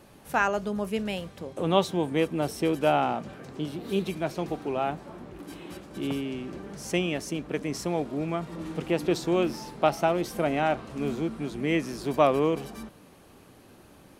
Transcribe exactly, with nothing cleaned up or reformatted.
Fala do movimento. O nosso movimento nasceu da indignação popular e sem assim pretensão alguma, porque as pessoas passaram a estranhar nos últimos meses o valor